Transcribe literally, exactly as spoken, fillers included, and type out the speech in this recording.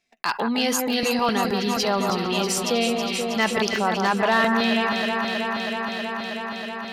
a umiestnili ho na viditeľnom mieste, napríklad na bráne